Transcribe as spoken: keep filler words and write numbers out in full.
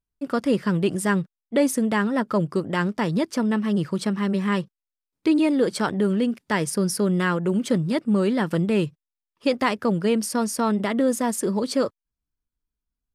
có thể khẳng định rằng đây xứng đáng là cổng cược đáng tải nhất trong năm hai nghìn không trăm hai mươi hai. Tuy nhiên, lựa chọn đường link tải Son Son nào đúng chuẩn nhất mới là vấn đề. Hiện tại cổng game Son Son đã đưa ra sự hỗ trợ